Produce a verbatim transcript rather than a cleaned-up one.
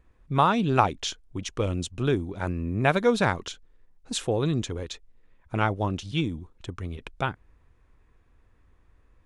My light, which burns blue and never goes out, has fallen into it, and I want you to bring it back.